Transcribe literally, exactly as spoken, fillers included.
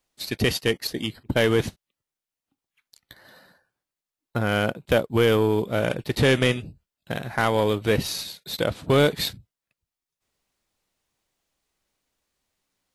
statistics that you can play with uh, that will uh, determine uh, how all of this stuff works.